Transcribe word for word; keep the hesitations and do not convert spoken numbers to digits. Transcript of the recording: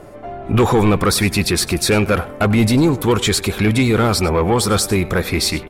Духовно-просветительский центр объединил творческих людей разного возраста и профессий.